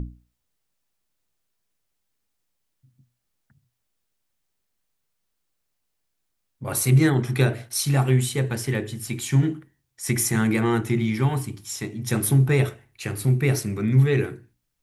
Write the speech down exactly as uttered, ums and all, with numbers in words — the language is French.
Bon, c'est bien en tout cas. S'il a réussi à passer la petite section, c'est que c'est un gamin intelligent, c'est qu'il sait- il tient de son père. Il tient de son père, c'est une bonne nouvelle.